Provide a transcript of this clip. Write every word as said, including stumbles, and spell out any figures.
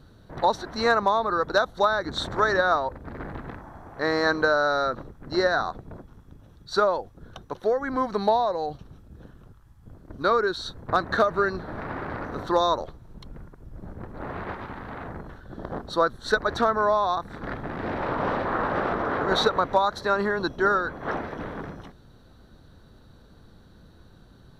I'll stick the anemometer up, but that flag is straight out. And uh, yeah. So, before we move the model, notice I'm covering the throttle. So I've set my timer off. I'm going to set my box down here in the dirt.